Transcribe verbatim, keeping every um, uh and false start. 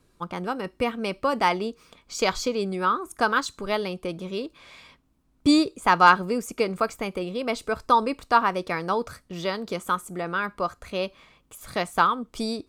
Mon Canva ne me permet pas d'aller chercher les nuances, comment je pourrais l'intégrer. Puis, ça va arriver aussi qu'une fois que c'est intégré, bien, je peux retomber plus tard avec un autre jeune qui a sensiblement un portrait qui se ressemble, puis